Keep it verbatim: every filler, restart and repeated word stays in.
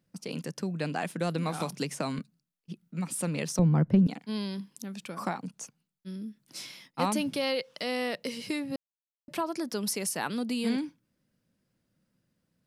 att jag inte tog den där. För då hade man ja. fått liksom massa mer sommarpengar. Mm, jag förstår. Skönt. Mm. Jag ja. tänker, eh, hur... Vi har pratat lite om C S N och det är ju mm.